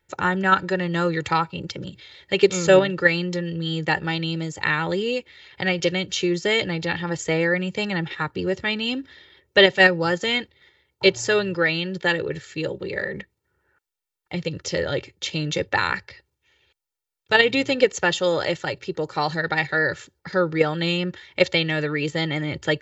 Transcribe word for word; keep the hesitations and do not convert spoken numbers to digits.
I'm not going to know you're talking to me. Like, it's mm-hmm. so ingrained in me that my name is Allie, and I didn't choose it, and I didn't have a say or anything, and I'm happy with my name. But if I wasn't, it's so ingrained that it would feel weird, I think, to, like, change it back. But I do think it's special if, like, people call her by her her real name, if they know the reason, and it's, like,